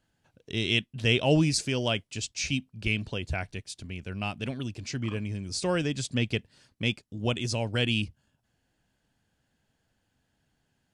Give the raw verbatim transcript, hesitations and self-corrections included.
It they always feel like just cheap gameplay tactics to me. They're not. They don't really contribute anything to the story. They just make it make what is already